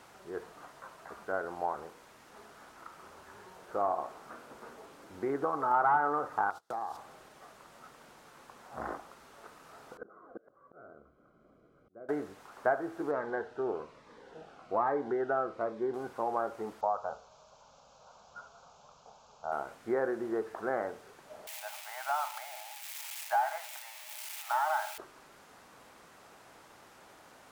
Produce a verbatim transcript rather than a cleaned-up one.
Yes, Saturday morning. So, Vedo Narayana Shastra. That is, that is to be understood why Vedas are given so much importance. Uh, here it is explained that Veda means directly Narayana.